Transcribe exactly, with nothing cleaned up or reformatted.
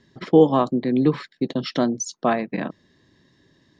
hervorragenden Luftwiderstandsbeiwerk.